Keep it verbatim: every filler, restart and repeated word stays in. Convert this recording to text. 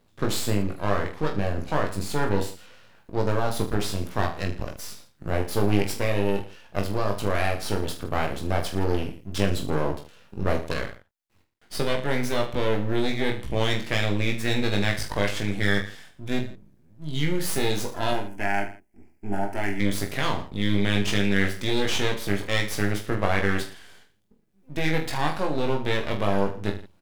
purchasing our equipment and parts and service, well, they're also purchasing crop inputs, right? So we expanded it as well to our ag service providers, and that's really Jim's world right there. So that brings up a really good point, kind of leads into the next question here. The uses of that multi-use account. You mentioned there's dealerships, there's ag service providers. David, talk a little bit about the